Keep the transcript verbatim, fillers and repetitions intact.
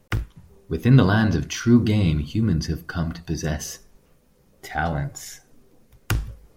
Within the land of true game, humans have come to possess talents.